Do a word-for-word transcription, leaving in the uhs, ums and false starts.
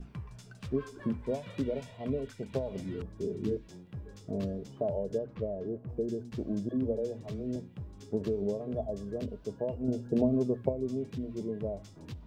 یک پیشرفتی برای همه اتفاق بیفته، یک سعادت و یک خیر سعودی برای همه بزرگواران و عزیزان اتفاق میفته. ما این رو به فال نیک میگیریم و